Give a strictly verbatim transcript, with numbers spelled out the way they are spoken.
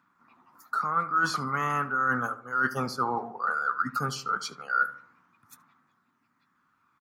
Congressman during the American Civil War and the Reconstruction era.